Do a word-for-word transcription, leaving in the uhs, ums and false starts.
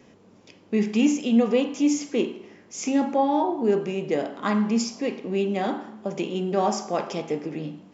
with this innovative split Singapore will be the undisputed winner of the indoor sport category